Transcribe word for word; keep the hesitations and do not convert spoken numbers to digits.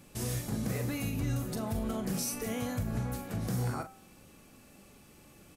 Maybe you don't understand.